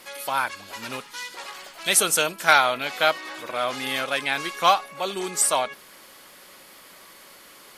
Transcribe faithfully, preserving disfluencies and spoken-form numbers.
ฟาดเหมือนมนุษย์ในส่วนเสริมข่าวนะครับเรามีรายงานวิเคราะห์บอลลูนสอด